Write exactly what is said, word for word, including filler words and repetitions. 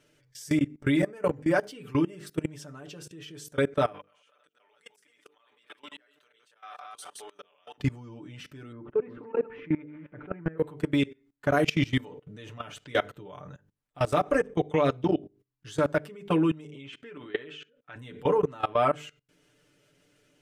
si priemerom piatich ľudí, s ktorými sa najčastejšie stretávaš. Logicky to mali byť ľudia, ktorí ťa, ako som povedal, motivujú, inšpirujú, ktorí sú lepší a ktorí majú ako keby krajší život, než máš ty aktuálne. A za predpokladu, že sa takýmito ľuďmi inšpiruješ a nie porovnávaš,